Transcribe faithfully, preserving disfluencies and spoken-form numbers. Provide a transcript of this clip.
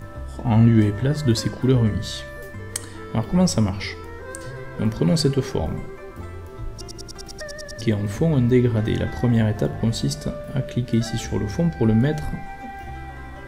en lieu et place de ces couleurs unies. Alors comment ça marche? En prenant cette forme, qui est en fond un dégradé. La première étape consiste à cliquer ici sur le fond pour le mettre